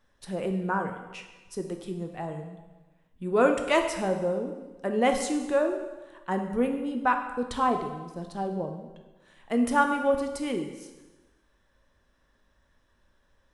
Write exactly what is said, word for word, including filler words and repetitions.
her in marriage, said the king of Erin. You won't get her, though, unless you go and bring me back the tidings that I want, and tell me what it is.